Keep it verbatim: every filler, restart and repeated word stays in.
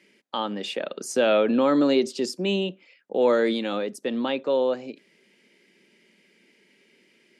on the show. So normally it's just me, or, you know, it's been Michael. He,